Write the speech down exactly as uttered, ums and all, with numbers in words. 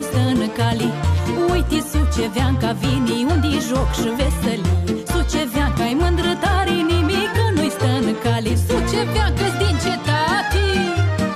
Sănăcali, uite Suceveanca vini unde-i joc și veselii. Suceveanca-i mândră tare, nimic nu-i stă în cale. Suceveanca-s din cetate.